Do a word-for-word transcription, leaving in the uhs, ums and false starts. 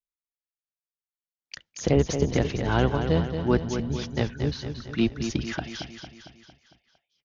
Selbst in der Finalrunde wurden sie nicht nervös und blieben siegreich.